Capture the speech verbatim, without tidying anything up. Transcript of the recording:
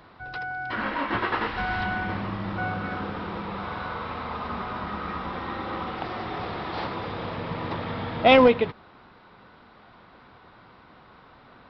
And we could